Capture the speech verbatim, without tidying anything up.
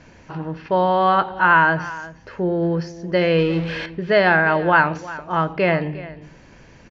for us to stay there once again.